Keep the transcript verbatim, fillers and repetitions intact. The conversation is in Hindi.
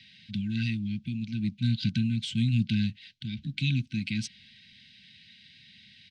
दौड़ा है वहाँ पे मतलब इतना खतरनाक स्विंग होता है, तो आपको क्या लगता है कैसे